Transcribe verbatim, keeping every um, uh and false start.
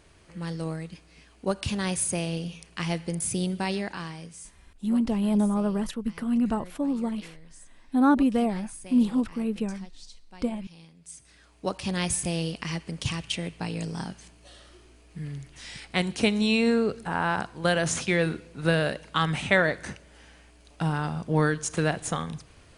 My Lord, what can I say? I have been seen by your eyes. You and Diane and all the rest will be going about full of life, and I'll be there in the old graveyard, dead. What can I say? I have been captured by your love. Mm. And can you uh, let us hear the Amharic uh, words to that song?